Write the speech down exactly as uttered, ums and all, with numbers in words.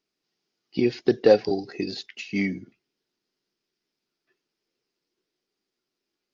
Give the devil his due.